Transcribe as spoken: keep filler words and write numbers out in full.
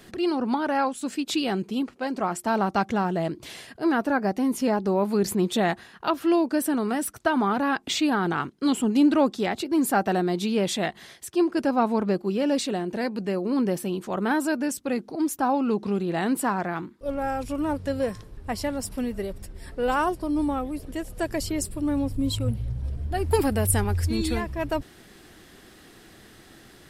Prin urmare, au suficient timp pentru a sta la taclale. Îmi atrag atenția două vârstnice. Aflu că se numesc Tamara și Ana. Nu sunt din Drochia, ci din satele Megieșe. Schimb câteva vorbe cu ele și le întreb de unde se informează despre cum stau lucrurile în țară. La Jurnal T V, așa le spune drept. La altul nu mă uit, de atâta ca și ei spun mai mult minciuni. Dar cum vă dați seama că sunt minciuni?